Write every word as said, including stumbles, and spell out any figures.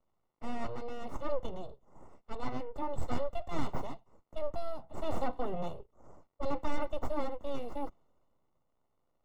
মানে শান্তি নেই। আবার একজন শান্তিতে আছে কিন্তু সে সফল নেই, মানে তার কিছু আর কি